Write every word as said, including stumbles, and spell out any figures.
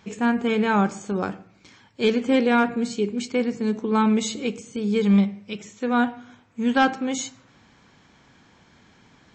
seksen TL artısı var. elli TL artmış. yetmiş TL'sini kullanmış. Eksi yirmi eksisi var. yüz altmış.